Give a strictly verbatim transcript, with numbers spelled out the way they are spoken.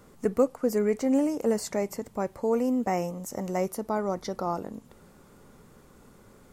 The book was originally illustrated by Pauline Baynes and later by Roger Garland.